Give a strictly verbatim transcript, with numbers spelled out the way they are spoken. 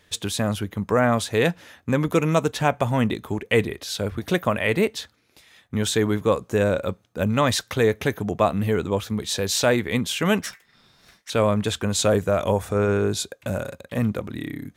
List of sounds we can browse here, and then we've got another tab behind it called Edit. So if we click on Edit, and you'll see we've got the, a, a nice clear clickable button here at the bottom which says Save Instrument. So I'm just going to save that off as uh, N W